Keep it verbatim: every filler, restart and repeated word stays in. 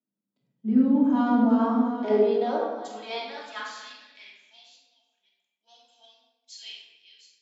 Liu Hua, Elena, Juliana, Yashin, and French Nicolet Wong Hong Cui.